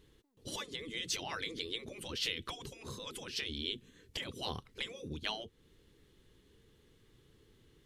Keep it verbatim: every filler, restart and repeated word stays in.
欢迎与九二零影音工作室沟通合作事宜，电话零五五幺。